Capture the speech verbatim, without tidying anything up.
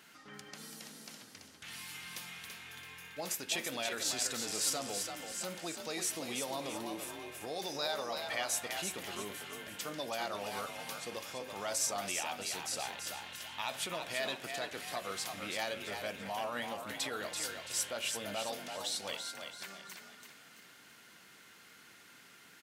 Once the chicken ladder system is assembled, simply place the wheel on the roof, roll the ladder up past the peak of the roof, and turn the ladder over so the hook rests on the opposite side. Optional padded protective covers can be added to prevent marring of materials, especially metal or slate.